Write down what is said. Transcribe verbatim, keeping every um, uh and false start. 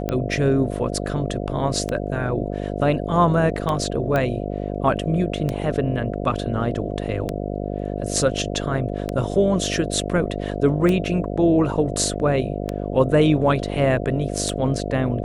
O Jove, what's come to pass that thou, thine armour cast away, art mute in heaven and but an idle tale? At such a time the horns should sprout, the raging bull hold sway, or they white hair beneath swan's down